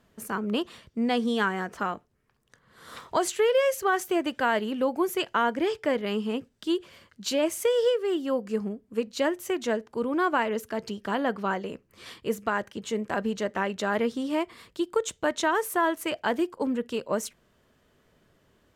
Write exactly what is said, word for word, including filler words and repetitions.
सामने नहीं आया था। ऑस्ट्रेलियाई स्वास्थ्य अधिकारी लोगों से आग्रह कर रहे हैं कि जैसे ही वे योग्य हों वे जल्द से जल्द कोरोना वायरस का टीका लगवा लें। इस बात की चिंता भी जताई जा रही है कि कुछ पचास साल से अधिक उम्र के ऑस्ट्रेलिया